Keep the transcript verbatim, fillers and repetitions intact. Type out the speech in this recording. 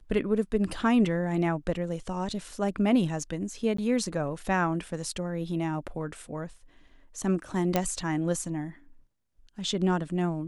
But it would have been kinder, I now bitterly thought, if, like many husbands, he had years ago found, for the story he now poured forth, some clandestine listener. I should not have known.